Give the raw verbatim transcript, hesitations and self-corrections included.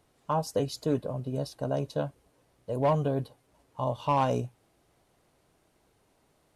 As they stood on the escalator, they wondered how high